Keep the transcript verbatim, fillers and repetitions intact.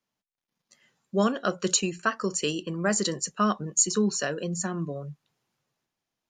One of the two faculty in residence apartments is also in Sanborn.